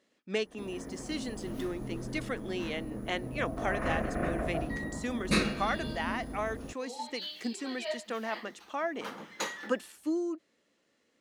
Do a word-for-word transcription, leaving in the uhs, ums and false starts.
making these decisions and doing things differently. And, and you know, part of that is motivating consumers. And part of that are choices that consumers just don't have much part in. But food